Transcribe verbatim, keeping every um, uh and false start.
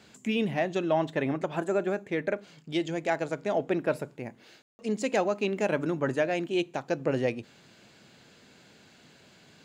Screen है जो launch करेंगे, मतलब हर जगह जो है थिएटर ये जो है क्या कर सकते हैं, ओपन कर सकते हैं। इनसे क्या होगा कि इनका रेवेन्यू बढ़ जाएगा, इनकी एक ताकत बढ़ जाएगी।